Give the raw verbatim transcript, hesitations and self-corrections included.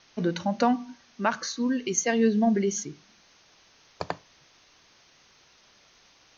de trente ans, Mark Soule est sérieusement blessé.